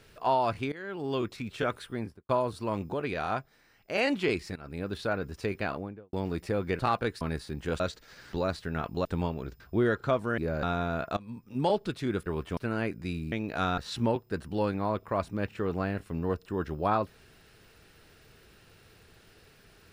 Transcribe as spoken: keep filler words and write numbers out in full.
all here. Low T Chuck screens the calls. Longoria and Jason on the other side of the takeout window. Lonely Tailgate topics on us and just blessed or not blessed. A moment. We are covering uh, a multitude of will join tonight. The uh, smoke that's blowing all across Metro Atlanta from North Georgia Wild.